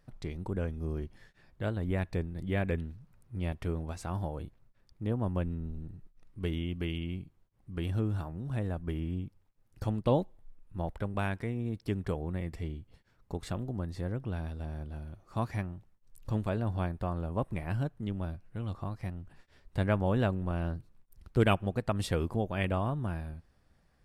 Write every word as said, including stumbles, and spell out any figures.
phát triển của đời người, đó là gia trình, gia đình, nhà trường và xã hội. Nếu mà mình bị bị bị hư hỏng hay là bị không tốt một trong ba cái chân trụ này thì cuộc sống của mình sẽ rất là là là khó khăn. Không phải là hoàn toàn là vấp ngã hết, nhưng mà rất là khó khăn. Thành ra mỗi lần mà tôi đọc một cái tâm sự của một ai đó mà